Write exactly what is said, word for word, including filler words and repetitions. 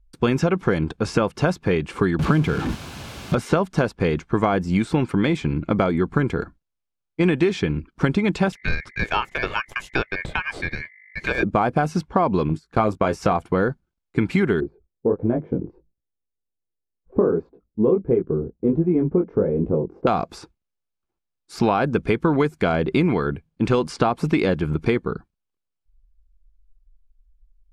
explains how to print a self-test page for your printer. A self-test page provides useful information about your printer. In addition, printing a test bypasses problems caused by software, computers, or connections. First, load paper into the input tray until it stops. Slide the paper width guide inward until it stops at the edge of the paper.